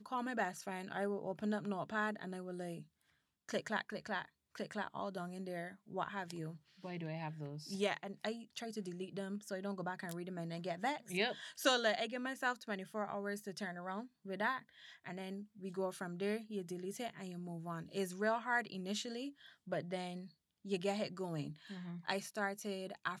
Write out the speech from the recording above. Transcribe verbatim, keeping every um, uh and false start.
call my best friend, I will open up Notepad and I will like click, clack, click, clack, click, clack, all down in there, what have you. Why do I have those? Yeah, and I try to delete them so I don't go back and read them and then get vexed. Yep. So like I give myself twenty-four hours to turn around with that, and then we go from there, you delete it and you move on. It's real hard initially, but then you get it going. Mm-hmm. I started, af-